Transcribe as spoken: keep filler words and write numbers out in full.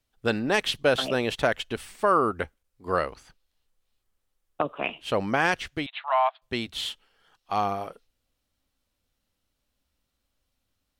The next best right. thing is tax-deferred growth. Okay. So match beats Roth beats uh,